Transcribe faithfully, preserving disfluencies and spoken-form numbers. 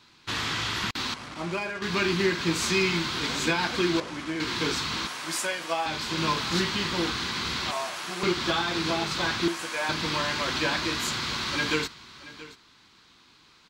I'm glad everybody here can see exactly what we do, because we save lives. You know, three people uh, who would have died in glass factories today after wearing our jackets, and if there's